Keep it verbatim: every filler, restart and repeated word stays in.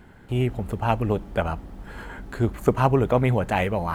ที่ผมสุภาพบุรุษแต่แบบคือสุภาพบุรุษก็มีหัวใจเปล่าวะ